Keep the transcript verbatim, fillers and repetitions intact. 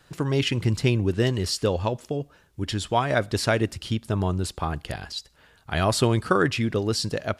Information contained within is still helpful, which is why I've decided to keep them on this podcast. I also encourage you to listen to episodes